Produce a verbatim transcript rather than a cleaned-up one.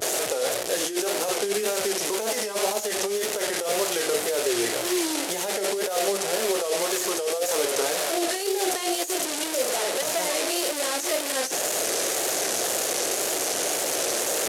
User घर पे भी रहती थी, वो कहती थी हम वहाँ से एक एक पैकेट डालमोट लेकर के आ जाइएगा। यहाँ का कोई डालमोट है, वो डालमोट इसको ज़्यादा अच्छा लगता है। नहीं होता है, ये सब नहीं होता है, बस है कि यहाँ से